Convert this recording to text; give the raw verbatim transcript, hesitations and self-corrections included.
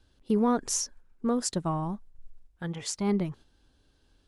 He wants, most of all, understanding.